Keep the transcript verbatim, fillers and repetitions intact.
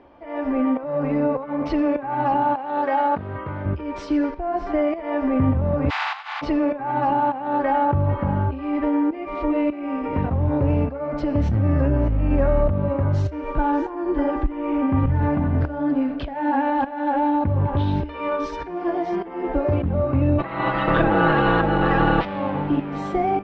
And we know you want to ride out. It's your birthday and we know you want to ride out. Even if we only go to the studio, sit under blinken on your couch. Feels good, but we know you wanna cry. You say